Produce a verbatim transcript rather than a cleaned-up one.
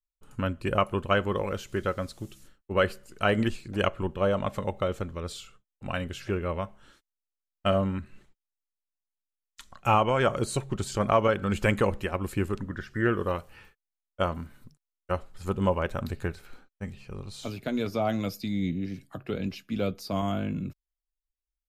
Ich meine, Diablo drei wurde auch erst später ganz gut. Wobei ich eigentlich Diablo drei am Anfang auch geil fand, weil das um einiges schwieriger war. Ähm, aber ja, es ist doch gut, dass sie dran arbeiten. Und ich denke auch, Diablo vier wird ein gutes Spiel. Oder ähm, ja, es wird immer weiterentwickelt, denke ich. Also, das also ich kann dir sagen, dass die aktuellen Spielerzahlen